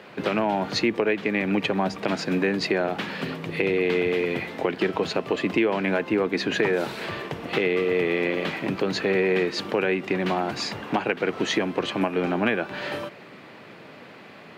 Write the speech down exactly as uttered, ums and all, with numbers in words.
No, sí, por ahí tiene mucha más trascendencia eh, cualquier cosa positiva o negativa que suceda. Eh, entonces por ahí tiene más, más repercusión, por llamarlo de una manera.